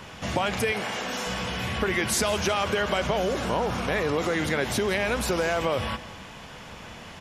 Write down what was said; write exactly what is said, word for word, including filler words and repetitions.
Bunting. Pretty good sell job there by Bo. Oh, man, it looked like he was going to two-hand him, so they have a